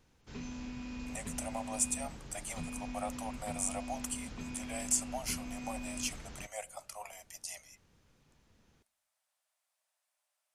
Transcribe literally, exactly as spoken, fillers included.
Некоторым областям, таким как лабораторные разработки, уделяется больше внимания, чем, например, контролю эпидемий.